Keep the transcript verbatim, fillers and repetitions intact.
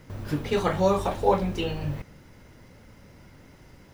คือพี่ขอโทษขอโทษจริงๆ